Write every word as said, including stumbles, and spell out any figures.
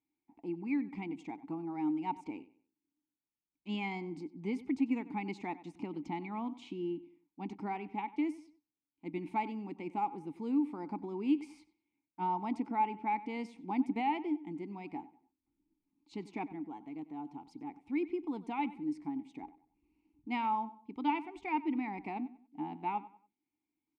a weird kind of strep going around the upstate. And this particular kind of strep just killed a ten-year-old. She went to karate practice, had been fighting what they thought was the flu for a couple of weeks, uh, went to karate practice, went to bed, and didn't wake up. She had strep in her blood. They got the autopsy back. Three people have died from this kind of strep. Now, people die from strep in America. Uh, about